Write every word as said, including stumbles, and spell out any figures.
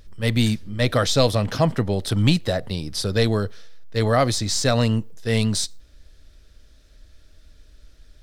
maybe make ourselves uncomfortable to meet that need. So they were they were obviously selling things